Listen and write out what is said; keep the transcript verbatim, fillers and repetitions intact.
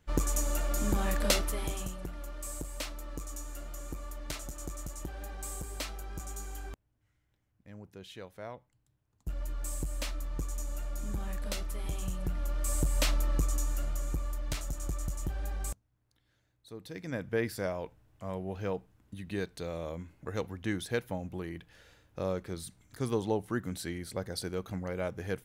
Marco Dane. And with the shelf out. Marco Dane. So taking that base out uh, will help you get um, or help reduce headphone bleed, because uh, because of those low frequencies, like I said, they'll come right out of the headphone.